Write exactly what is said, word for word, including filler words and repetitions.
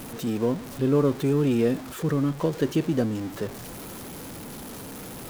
Le loro teorie furono accolte tiepidamente.